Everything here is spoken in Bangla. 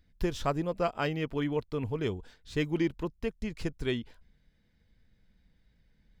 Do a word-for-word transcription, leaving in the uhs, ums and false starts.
তথ্যের স্বাধীনতা আইনে পরিবর্তন হলেও সেগুলির প্রত্যেকটির ক্ষেত্রেই